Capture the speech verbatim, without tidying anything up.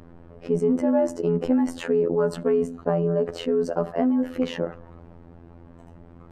His interest in chemistry was raised by lectures of Emil Fischer.